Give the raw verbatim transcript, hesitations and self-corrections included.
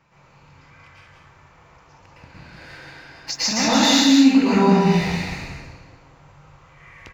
Страшный гром.